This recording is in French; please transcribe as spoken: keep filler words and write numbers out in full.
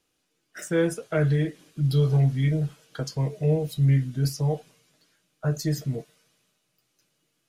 seize allée d'Haussonville, quatre-vingt-onze mille deux cents Athis-Mons